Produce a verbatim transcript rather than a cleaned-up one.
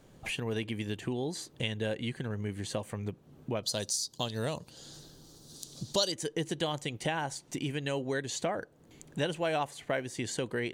option where they give you the tools, and uh, you can remove yourself from the websites on your own. But it's a, it's a daunting task to even know where to start. That is why Office Privacy is so great.